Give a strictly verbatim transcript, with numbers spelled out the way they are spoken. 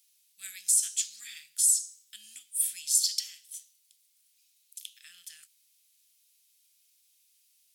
wearing such rags and not freeze to death? Alda.